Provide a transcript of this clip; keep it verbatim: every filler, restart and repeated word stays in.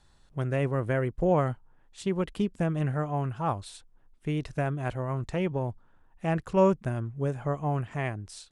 When they were very poor, she would keep them in her own house, feed them at her own table, and clothe them with her own hands."